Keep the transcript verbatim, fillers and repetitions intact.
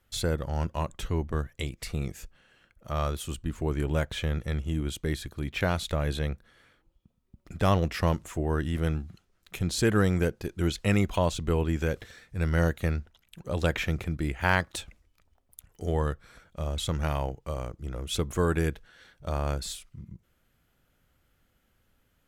said on October eighteenth. Uh, this was before the election, and he was basically chastising Donald Trump for even considering that th- there's any possibility that an American election can be hacked or uh, somehow, uh, you know, subverted. Uh,